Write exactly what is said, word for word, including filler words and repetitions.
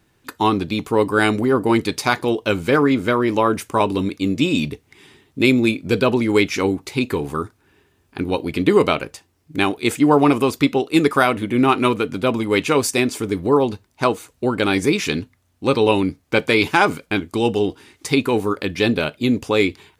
On the deprogram, we are going to tackle a very, very large problem indeed, namely the W H O takeover, and what we can do about it. Now, if you are one of those people in the crowd who do not know that the W H O stands for the World Health Organization, let alone that they have a global takeover agenda in play